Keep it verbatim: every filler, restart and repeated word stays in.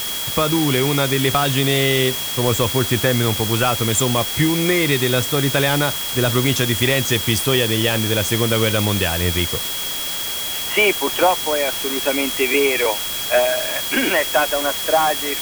Padule, una delle pagine, come so, forse il termine è un po' usato, ma insomma più nere della storia italiana, della provincia di Firenze e Pistoia degli anni della seconda guerra mondiale, Enrico. Sì, purtroppo è assolutamente vero, eh, è stata una strage